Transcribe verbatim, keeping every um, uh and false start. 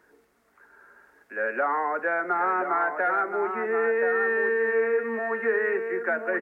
Le lendemain matin mouillé, mouillé sur quatre